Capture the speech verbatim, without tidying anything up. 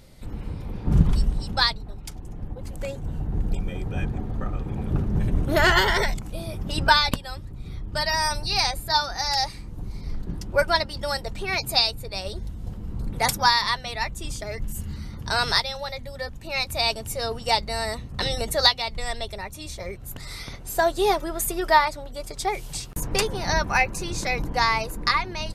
He, he bodied them. What you think? He made black people proud. He bodied them. But um, yeah. So uh, we're gonna be doing the parent tag today. That's why I made our t-shirts. Um, I didn't want to do the parent tag until we got done. I mean, until I got done making our t-shirts. So yeah, we will see you guys when we get to church. Speaking of our t-shirts, guys, I made